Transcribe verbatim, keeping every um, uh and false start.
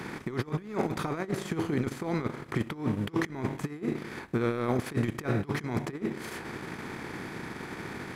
Et aujourd'hui, on travaille sur une forme plutôt documentée, euh, on fait du théâtre documenté,